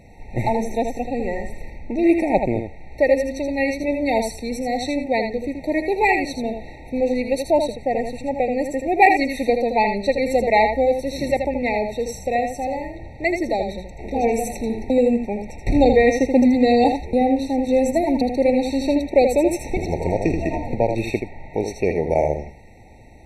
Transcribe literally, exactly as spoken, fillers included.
Ale strach trochę jest. Delikatny. Teraz wyciągnęliśmy wnioski z naszych błędów i korygowaliśmy w możliwy sposób. Teraz już na pewno jesteśmy bardziej przygotowani. Czegoś zabrakło, coś się zapomniało przez stres, ale będzie dobrze. Polski. Jeden punkt. Noga się podwinęła. Ja myślałam, że ja zdałam maturę na sześćdziesiąt procent. Z matematyki. Bardziej się polskiego bałem.